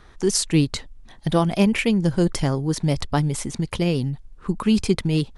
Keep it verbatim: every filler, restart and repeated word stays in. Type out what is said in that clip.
the street, and on entering the hotel was met by Missus McLean, who greeted me